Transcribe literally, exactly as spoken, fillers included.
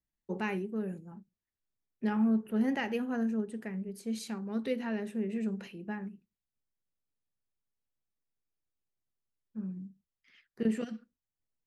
我爸一个人了。然后昨天打电话的时候，就感觉其实小猫对他来说也是一种陪伴力。嗯，比如说。